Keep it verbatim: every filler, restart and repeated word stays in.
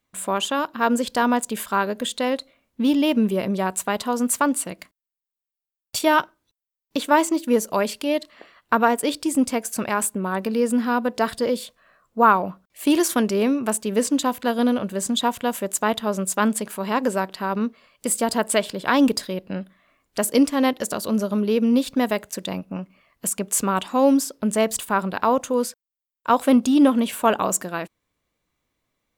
Forscher haben sich damals die Frage gestellt, wie leben wir im Jahr zwanzig zwanzig? Tja, ich weiß nicht, wie es euch geht, aber als ich diesen Text zum ersten Mal gelesen habe, dachte ich, wow, vieles von dem, was die Wissenschaftlerinnen und Wissenschaftler für zwanzig zwanzig vorhergesagt haben, ist ja tatsächlich eingetreten. Das Internet ist aus unserem Leben nicht mehr wegzudenken. Es gibt Smart Homes und selbstfahrende Autos, auch wenn die noch nicht voll ausgereift sind.